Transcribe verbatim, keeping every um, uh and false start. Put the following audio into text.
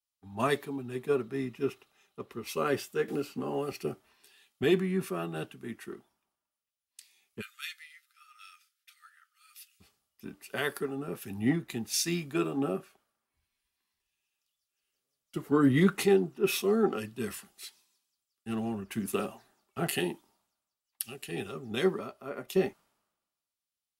mic them, and they got to be just a precise thickness and all that stuff. Maybe you find that to be true. And maybe you've got a target rifle that's accurate enough and you can see good enough to where you can discern a difference in one or two thousand. I can't. I can't. I've never, I, I can't.